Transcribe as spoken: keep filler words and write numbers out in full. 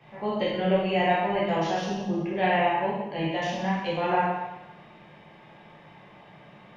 teknologiarako eta osasun kulturalerako gaitasunak ebaluatzeko